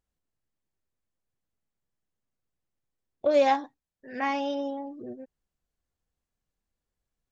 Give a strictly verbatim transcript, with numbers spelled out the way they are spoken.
Ui à, nay